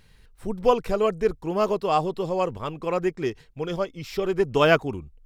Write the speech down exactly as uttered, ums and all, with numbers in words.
Football খেলোয়াড়দের ক্রমাগত আহত হওয়ার ভান করা দেখলে মনে হয় ঈশ্বর এদের দয়া করুন।